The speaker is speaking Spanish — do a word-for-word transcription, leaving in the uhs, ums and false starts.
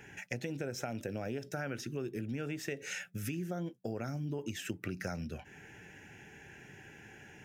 Esto es interesante, ¿no? Ahí está el versículo, el mío dice, vivan orando y suplicando.